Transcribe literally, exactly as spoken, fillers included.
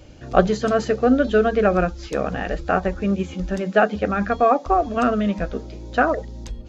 Oggi sono al secondo giorno di lavorazione, restate quindi sintonizzati che manca poco. Buona domenica a tutti, ciao!